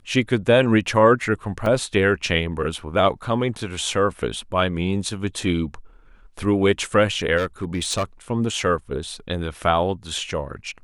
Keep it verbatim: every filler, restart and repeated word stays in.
She could then recharge her compressed air chambers without coming to the surface by means of a tube through which fresh air could be sucked from the surface and the foul discharged.